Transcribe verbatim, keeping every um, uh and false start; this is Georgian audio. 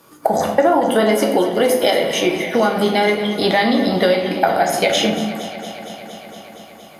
გვხვდება უძველესი კულტურის კერებში, შუამდინარე, ირანი, ინდოეთი, კავკასიაში.